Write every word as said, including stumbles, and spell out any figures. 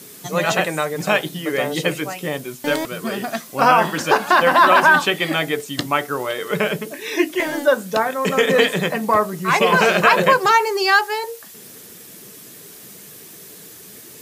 You like chicken nuggets? Not you, and yes, it's Candace, definitely. one hundred percent. They're frozen chicken nuggets you microwave. Candace, that's dino nuggets and barbecue sauce. I put, I put mine in the oven.